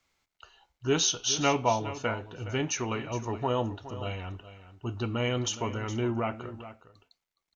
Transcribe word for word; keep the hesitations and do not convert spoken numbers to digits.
This snowball effect eventually overwhelmed the band with demands for their new record.